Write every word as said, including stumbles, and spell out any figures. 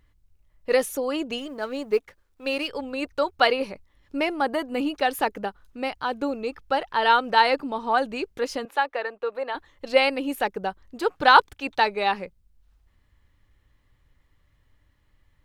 ਰਸੋਈ ਦੀ ਨਵੀਂ ਦਿੱਖ ਮੇਰੀ ਉਮੀਦ ਤੋਂ ਪਰੇ ਹੈ। ਮੈਂ ਮਦਦ ਨਹੀਂ ਕਰ ਸਕਦਾ, ਮੈਂ ਆਧੁਨਿਕ ਪਰ ਆਰਾਮਦਾਇਕ ਮਾਹੌਲ ਦੀ ਪ੍ਰਸ਼ੰਸਾ ਕਰਨ ਤੋਂ ਬਿਨਾਂ ਰਹਿ ਨਹੀਂ ਸਕਦਾ ਜੋ ਪ੍ਰਾਪਤ ਕੀਤਾ ਗਿਆ ਹੈ।